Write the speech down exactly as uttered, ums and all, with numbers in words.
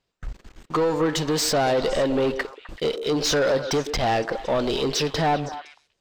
go over to this side and make insert a div tag on the insert tab,